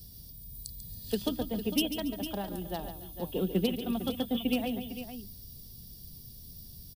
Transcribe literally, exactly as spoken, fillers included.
في سلطة تنفيذية تم إقرار الوزارة وكذلك كما سلطة تشريعية.